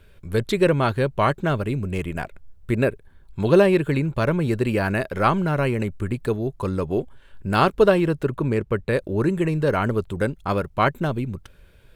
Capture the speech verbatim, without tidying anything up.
வெற்றிகரமாக பாட்னா வரை முன்னேறினார், பின்னர் முகலாயர்களின் பரம எதிரியான ராம் நாராயணைப் பிடிக்கவோ கொல்லவோ நாற்பதாயிரத்திற்கும் மேற்பட்ட ஒருங்கிணைந்த இராணுவத்துடன் அவர் பாட்னாவை முற்றுகையிட்டார்.